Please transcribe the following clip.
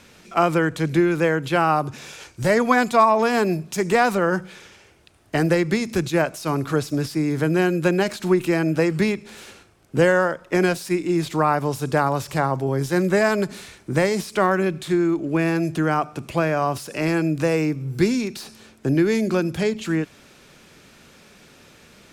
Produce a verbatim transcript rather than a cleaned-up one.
other to do their job. They went all in together, and they beat the Jets on Christmas Eve. And then the next weekend, they beat their N F C East rivals, the Dallas Cowboys. And then they started to win throughout the playoffs, and they beat the New England Patriots.